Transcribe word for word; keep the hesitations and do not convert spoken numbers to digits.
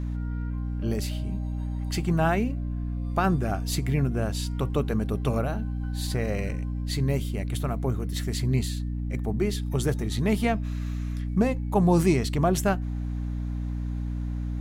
λέσχη, ξεκινάει πάντα συγκρίνοντας το τότε με το τώρα, σε συνέχεια και στον απόϊχο της χθεσινής εκπομπής, ως δεύτερη συνέχεια, με κωμωδίες και μάλιστα